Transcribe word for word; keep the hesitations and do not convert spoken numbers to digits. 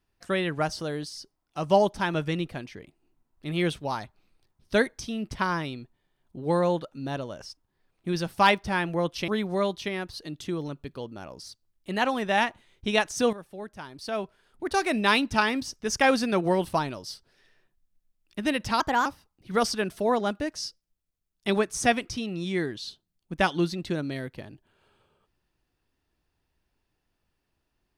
rated wrestlers of all time of any country. And here's why. thirteen-time world medalist. He was a five-time world champ, three world champs, and two Olympic gold medals. And not only that, he got silver four times. So we're talking nine times. This guy was in the world finals. And then to top it off, he wrestled in four Olympics and went seventeen years without losing to an American.